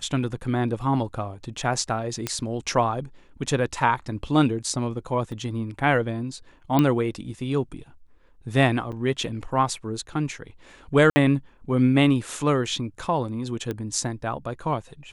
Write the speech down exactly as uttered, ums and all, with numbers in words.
under the command of Hamilcar to chastise a small tribe which had attacked and plundered some of the Carthaginian caravans on their way to Ethiopia, then a rich and prosperous country, wherein were many flourishing colonies which had been sent out by Carthage.